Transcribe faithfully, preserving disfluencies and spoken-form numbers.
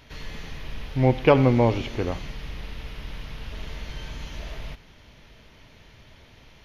Monte calmement jusque là.